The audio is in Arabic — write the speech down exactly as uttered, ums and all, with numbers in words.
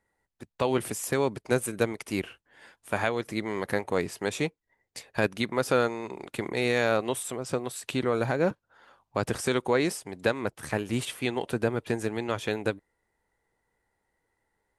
بتطول في السوا، بتنزل دم كتير. فحاول تجيب من مكان كويس، ماشي. هتجيب مثلا كمية نص، مثلا نص كيلو ولا حاجة. وهتغسله كويس من الدم، ما تخليش فيه نقطة دم بتنزل منه عشان ده